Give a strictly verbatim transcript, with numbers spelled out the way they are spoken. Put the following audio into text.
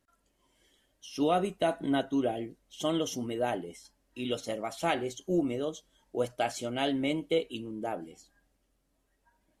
Su hábitat natural son los humedales y los herbazales húmedos o estacionalmente inundables.